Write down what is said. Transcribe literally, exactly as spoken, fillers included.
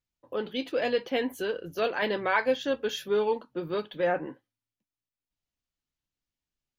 und rituelle Tänze soll eine magische Beschwörung bewirkt werden.